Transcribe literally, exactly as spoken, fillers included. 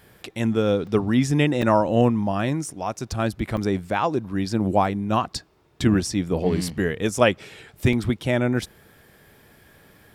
and the, the reasoning in our own minds lots of times becomes a valid reason why not to receive the Holy mm. Spirit. It's like things we can't understand.